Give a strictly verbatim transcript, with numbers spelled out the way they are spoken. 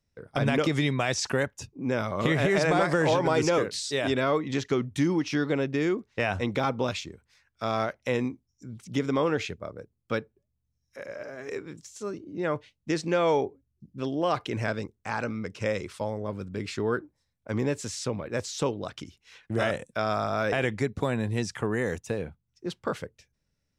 I'm not no, giving you my script. No. Here, here's and, and my not, version or my of the notes. Yeah. You know, you just go do what you're going to do. Yeah. And God bless you. Uh, and give them ownership of it. But, uh, it's, you know, there's no, the luck in having Adam McKay fall in love with The Big Short. I mean, that's just so much. That's so lucky. Right. Uh, uh, At a good point in his career, too. It's perfect.